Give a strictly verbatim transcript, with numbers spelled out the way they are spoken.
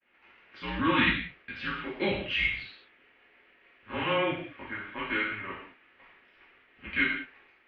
So really, it's your fault. Oh, jeez. Oh no. Okay, okay, I can go. Okay.